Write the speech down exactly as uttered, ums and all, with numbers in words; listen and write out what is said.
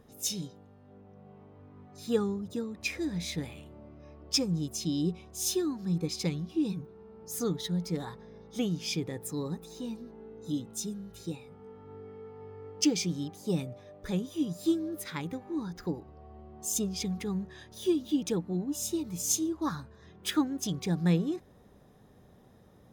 记。悠悠澈水，正以其秀美的神韵，诉说着历史的昨天与今天。这是一片培育英才的沃土，心声中孕育着无限的希望，憧憬着美好。